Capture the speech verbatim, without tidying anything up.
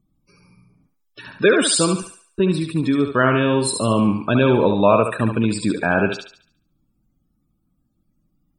There are some things you can do with brown ales. Um, I know a lot of companies do added